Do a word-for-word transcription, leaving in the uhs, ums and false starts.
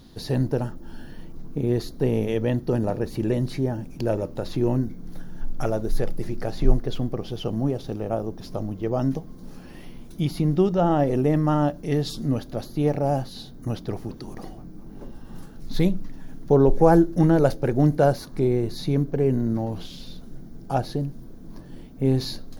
centra este evento en la resiliencia y la adaptación a la desertificación, que es un proceso muy acelerado que estamos llevando. Y sin duda el lema es nuestras tierras, nuestro futuro. ¿Sí? Por lo cual una de las preguntas que siempre nos hacen es